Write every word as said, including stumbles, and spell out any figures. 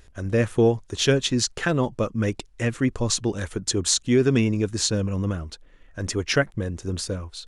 and therefore the churches cannot but make every possible effort to obscure the meaning of the Sermon on the Mount and to attract men to themselves.